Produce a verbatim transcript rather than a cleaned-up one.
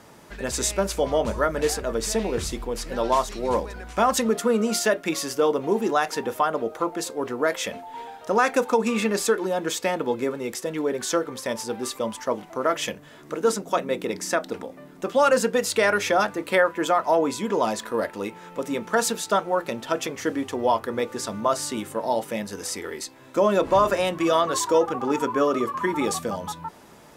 in a suspenseful moment reminiscent of a similar sequence in The Lost World. Bouncing between these set pieces though, the movie lacks a definable purpose or direction. The lack of cohesion is certainly understandable given the extenuating circumstances of this film's troubled production, but it doesn't quite make it acceptable. The plot is a bit scattershot, the characters aren't always utilized correctly, but the impressive stunt work and touching tribute to Walker make this a must-see for all fans of the series, going above and beyond the scope and believability of previous films.